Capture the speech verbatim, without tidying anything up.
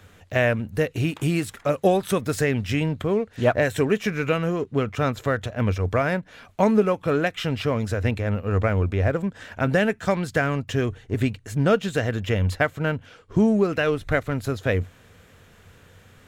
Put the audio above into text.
Um, the, he he's uh, also of the same gene pool. Yep. Uh, so Richard O'Donoghue will transfer to Emmett O'Brien. On the local election showings, I think Emmett O'Brien will be ahead of him. And then it comes down to, if he nudges ahead of James Heffernan, who will those preferences favour?